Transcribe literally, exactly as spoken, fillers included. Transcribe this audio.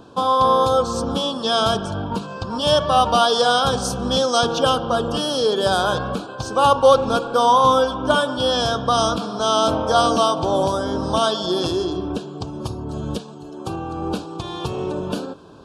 Менять, не побоясь в мелочах потерять, свободно только небо над головой моей.